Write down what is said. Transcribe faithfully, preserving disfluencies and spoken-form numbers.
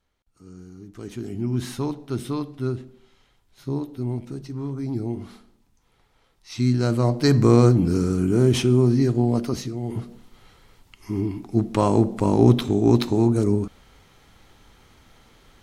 Euh, il paraît que je nous saute, saute, saute mon petit bourguignon. Si la vente est bonne, les chevaux iront, attention. Ou pas, ou pas, au trop, au trop galop.